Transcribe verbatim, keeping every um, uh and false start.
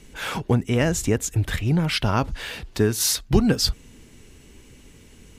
Und er ist jetzt im Trainerstab des Bundes.